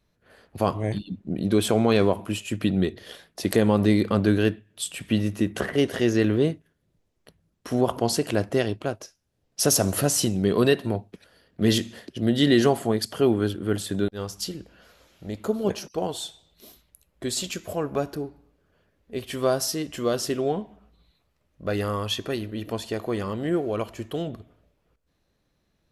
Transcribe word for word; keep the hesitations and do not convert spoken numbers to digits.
Enfin, Ouais. il, il doit sûrement y avoir plus stupide, mais c'est quand même un, dé- un degré de stupidité très très élevé, pouvoir penser que la Terre est plate. Ça, ça me fascine, mais honnêtement. Mais je, je me dis, les gens font exprès ou veulent, veulent se donner un style. Mais comment tu penses que si tu prends le bateau et que tu vas assez, tu vas assez loin, bah il y a un, je sais pas, ils il pensent qu'il y a quoi? Il y a un mur ou alors tu tombes.